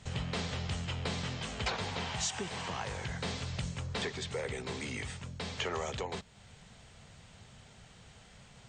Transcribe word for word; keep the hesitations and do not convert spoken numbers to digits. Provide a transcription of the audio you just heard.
Spitfire. Take this bag and leave. Turn around, don't...